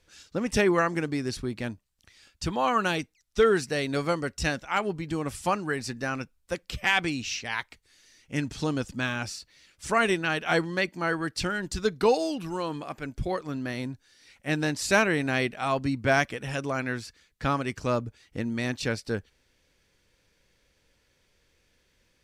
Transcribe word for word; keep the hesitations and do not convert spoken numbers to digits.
Let me tell you where I'm going to be this weekend. Tomorrow night, Thursday, November tenth, I will be doing a fundraiser down at the Cabbie Shack in Plymouth, Mass. Friday night, I make my return to the Gold Room up in Portland, Maine. And then Saturday night, I'll be back at Headliners Comedy Club in Manchester.